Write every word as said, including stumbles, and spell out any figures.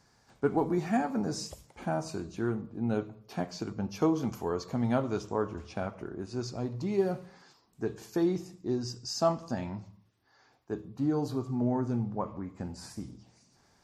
But what we have in this passage, or in the texts that have been chosen for us coming out of this larger chapter, is this idea that faith is something that deals with more than what we can see.